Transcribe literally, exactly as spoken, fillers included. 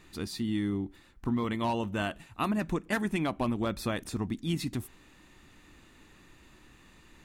I see you promoting all of that. I'm going to put everything up on the website so it'll be easy to